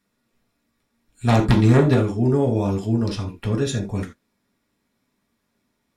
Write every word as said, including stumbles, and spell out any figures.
La opinión de alguno o algunos autores en cualquier